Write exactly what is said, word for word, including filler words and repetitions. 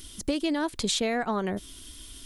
big enough to share honor.